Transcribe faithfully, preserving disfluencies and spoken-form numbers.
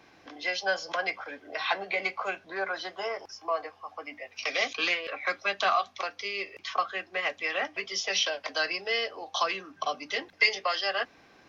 جشن زمانی کرد همه گلی کرد دوی روزه ده زمان خودی درکه لی حکومت آق پارتی اتفاقی مهپیره بیدی سر شهرداری مه و قایم آبیدن پنج باجرن